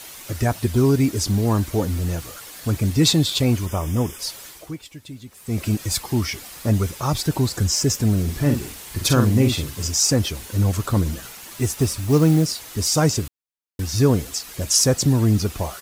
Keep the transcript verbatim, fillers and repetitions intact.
Adaptability is more important than ever. When conditions change without notice, quick strategic thinking is crucial. And with obstacles consistently impending, determination is essential in overcoming them. It's this willingness, decisiveness, and resilience that sets Marines apart.